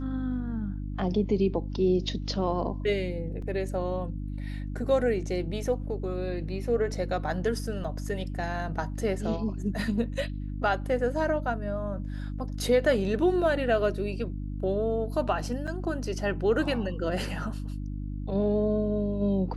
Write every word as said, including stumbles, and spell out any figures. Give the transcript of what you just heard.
아. 아기들이 먹기 좋죠. 네. 그래서 그거를 이제 미숫국을 미소를 제가 만들 수는 없으니까 마트에서 마트에서 사러 가면 막 죄다 일본 말이라 가지고 이게 뭐가 맛있는 건지 잘 모르겠는 거예요. 어.